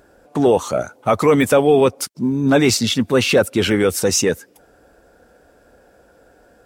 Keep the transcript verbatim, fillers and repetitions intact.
Плохо. А кроме того, вот на лестничной площадке живет сосед.